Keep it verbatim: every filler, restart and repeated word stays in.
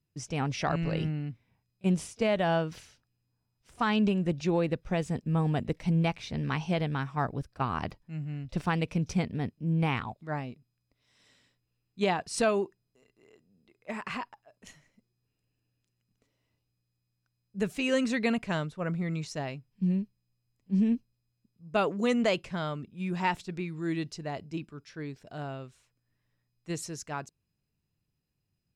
down sharply mm. instead of finding the joy, the present moment, the connection, my head and my heart with God, mm-hmm. to find the contentment now. Right. Yeah. So uh, the feelings are going to come, is what I'm hearing you say. Mm-hmm. Mm-hmm. But when they come, you have to be rooted to that deeper truth of this is God's